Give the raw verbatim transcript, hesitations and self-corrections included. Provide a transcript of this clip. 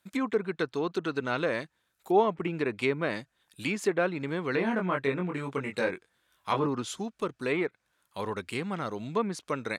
Computer கிட்ட தோத்துட்டதுனால கோ அப்படிங்கிற கேம லீ Sedol இனிமே விளையாட மாட்டேன்னு முடிவு பண்ணிட்டாரு. அவர் ஒரு சூப்பர் பிளேயர். அவரோட கேம நான் ரொம்ப மிஸ் பண்றேன்.